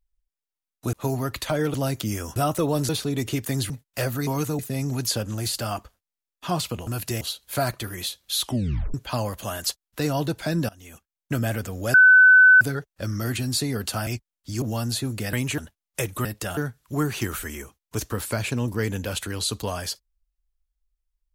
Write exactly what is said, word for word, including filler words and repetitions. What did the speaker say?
with who work tired like you, not the ones asleep to keep things every or the thing would suddenly stop. Hospital of days, factories, school, power plants, they all depend on you. No matter the weather, emergency, or time, you ones who get Grainger. At Grainger, we're here for you with professional-grade industrial supplies.